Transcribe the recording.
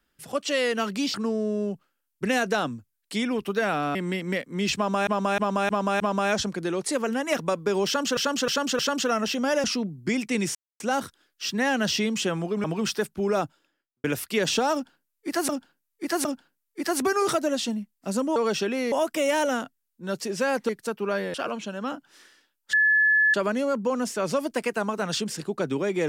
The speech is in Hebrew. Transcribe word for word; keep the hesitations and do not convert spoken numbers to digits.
לפחות שנרגיש לנו בני אדם. כאילו, אתה יודע, מי ישמע מה היה שם כדי להוציא, אבל נניח, בראשם של שם של שם של שם של האנשים האלה, שהוא בלתי נסלח, שני אנשים שאמורים אמורים לשתף פעולה ולהפקיע שער, התעזר, התעזר, התעצבנו אחד על השני. אז אמרו, תיאוריה שלי, אוקיי, יאללה, זה קצת אולי, לא משנה מה. עכשיו אני אומר, בוא נעשה, עזוב את הקטע, אמרת, אנשים שיחקו כדורגל,